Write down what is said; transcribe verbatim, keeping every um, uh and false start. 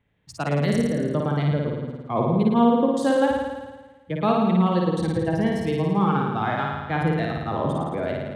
Stara on esitellyt oman ehdotuksen kaupunginhallitukselle, ja kaupunginhallituksen pitäisi ensi viikon maanantaina käsitellä talousarvioehdotuksen.